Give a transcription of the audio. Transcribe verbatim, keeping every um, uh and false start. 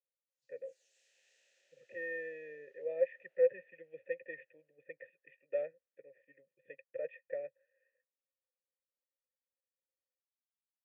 Entendeu? Porque eu acho que pra ter filho você tem que ter estudo, você tem que estudar ter um filho, você tem que praticar.